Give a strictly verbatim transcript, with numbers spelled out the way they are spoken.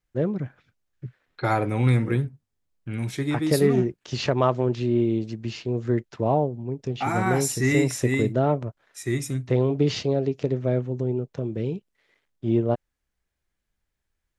Lembra? Cara, não lembro, hein? Não cheguei a ver isso, não. Aquele que chamavam de, de bichinho virtual, muito Ah, antigamente, assim, sei, que você sei. cuidava. Sei, sim. Tem um bichinho ali que ele vai evoluindo também. E lá